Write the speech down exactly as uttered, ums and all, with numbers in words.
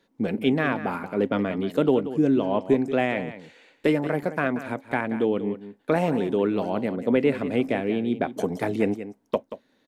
เหมือนไอ้หน้าบากอะไรประมาณนี้ก็โดนเพื่อนล้อเพื่อนแกล้งแต่อย่างไรก็ตามครับการโดนแกล้งหรือโดนล้อเนี่ยมันก็ไม่ได้ทำให้แกรี่นี่แบบผลการเรียนตก